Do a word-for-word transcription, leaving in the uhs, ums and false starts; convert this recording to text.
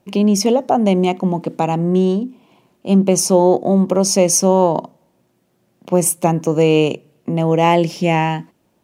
Que inició la pandemia, como que para mí empezó un proceso, pues tanto de neuralgia,